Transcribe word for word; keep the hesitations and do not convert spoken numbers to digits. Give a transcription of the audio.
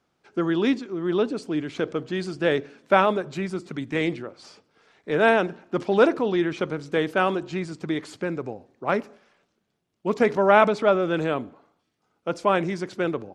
The relig- religious leadership of Jesus' day found that Jesus to be dangerous. And the political leadership of his day found that Jesus to be expendable, right? We'll take Barabbas rather than him. That's fine, he's expendable.